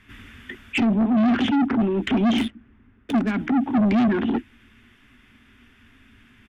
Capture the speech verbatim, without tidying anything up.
Je vous remercie pour mon fils qui va beaucoup bien.